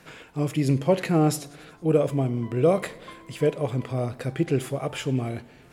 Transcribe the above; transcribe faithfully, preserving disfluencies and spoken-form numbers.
auf diesem Podcast oder auf meinem Blog. Ich werde auch ein paar Kapitel vorab schon mal